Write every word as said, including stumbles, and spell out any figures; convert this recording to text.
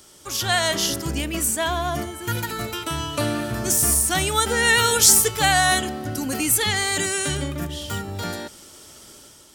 Gesto de amizade, sem um adeus sequer tu me dizeres.